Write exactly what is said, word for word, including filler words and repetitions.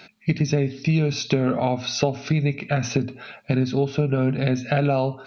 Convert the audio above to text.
It is a thioester of sulfenic acid and is also known as allyl